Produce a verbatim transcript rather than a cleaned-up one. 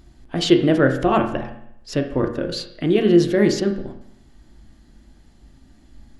"I should never have thought of that," said Porthos, "and yet it is very simple."